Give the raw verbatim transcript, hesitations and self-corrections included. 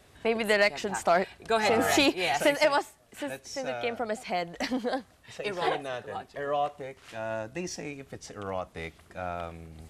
Maybe direction start. Go ahead. Since, he, yeah. since it was since, since uh, it came from his head. Erotic. Erotic. Uh, they say if it's erotic, um,